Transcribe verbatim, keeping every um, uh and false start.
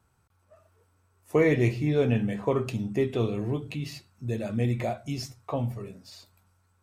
Fue elegido en el mejor quinteto de rookies de la America East Conference.